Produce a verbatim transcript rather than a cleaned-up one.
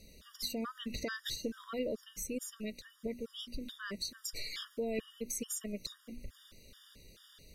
strong interaction all oversees the method but weak interactions avoid exceed the method.